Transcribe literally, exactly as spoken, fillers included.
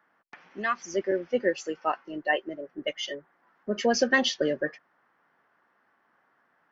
Nofziger vigorously fought the indictment and conviction, which was eventually overturned.